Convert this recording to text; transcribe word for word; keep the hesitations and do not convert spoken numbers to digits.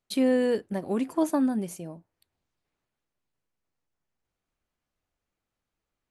中、なんかお利口さんなんですよ。